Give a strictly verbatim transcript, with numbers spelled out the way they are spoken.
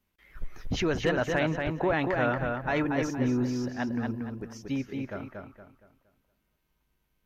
She was then assigned to co-anchor Eyewitness News at noon with Steve Eagar.